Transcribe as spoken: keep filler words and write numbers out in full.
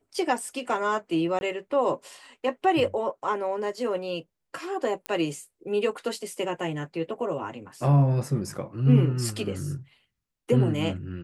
ちが好きかなって言われると、やっぱりおあの同じように、カードやっぱり魅力として捨てがたいなっていうところはあります。ああ、そうですか。ううん、好きです。ん。でうんもね、うん